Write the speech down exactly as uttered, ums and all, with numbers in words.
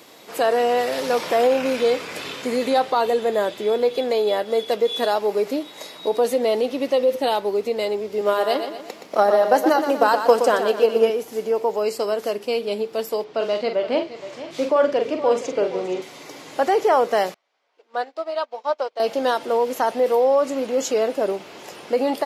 सारे लोग कहेंगे कि दीदी आप पागल बनाती हो, लेकिन नहीं यार, मेरी तबीयत खराब हो गई थी, ऊपर से नैनी की भी तबीयत खराब हो गई थी, नैनी भी बीमार है। और बस मैं अपनी बात पहुंचाने के लिए इस वीडियो को वॉइस ओवर करके यहीं पर सोप पर बैठे बैठे रिकॉर्ड करके पोस्ट कर दूंगी। पता है क्या होता है, मन तो मेरा बहुत होता है कि मैं आप लोगों के साथ में रोज वीडियो शेयर करूं, लेकिन